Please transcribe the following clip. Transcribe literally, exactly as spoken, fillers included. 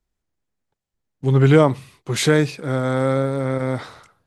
Bunu biliyorum. Bu şey eee,